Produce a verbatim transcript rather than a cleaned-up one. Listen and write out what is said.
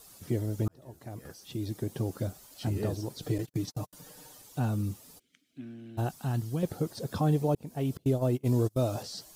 If you've ever been to OggCamp, yes. she's a good talker she and is. does lots of P H P stuff. Um, mm. uh, and webhooks are kind of like an A P I in reverse.